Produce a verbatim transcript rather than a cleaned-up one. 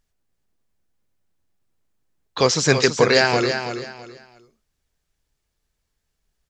Cosas en tiempo real.